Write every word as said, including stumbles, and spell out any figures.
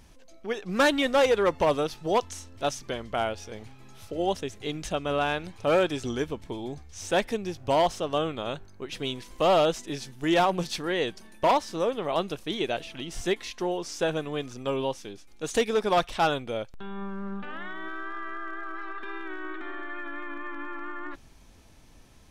Wait, Man United are above us. What? That's a bit embarrassing. Fourth is Inter Milan. Third is Liverpool. Second is Barcelona, which means first is Real Madrid. Barcelona are undefeated actually. Six draws, seven wins, no losses. Let's take a look at our calendar.